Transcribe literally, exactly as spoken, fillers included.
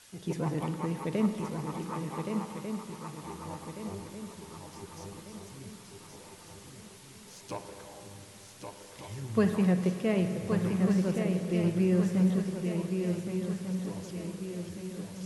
Quiso hacer algo diferente, quiso hacer algo diferente, diferente, quiso hacer algo diferente, diferente. Pues fíjate que hay, pues fíjate que hay videos en YouTube, videos en YouTube.